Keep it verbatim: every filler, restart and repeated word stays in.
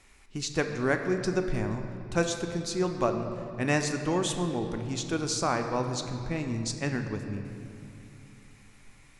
He stepped directly to the panel, touched the concealed button, and as the door swung open, he stood aside while his companions entered with me.